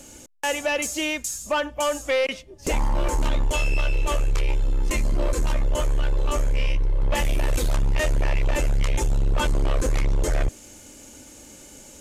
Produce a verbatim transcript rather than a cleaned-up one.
Very very cheap. One pound fish. Six four five for one pound each. Six four five for one pound each. Very very and very very cheap. One pound fish.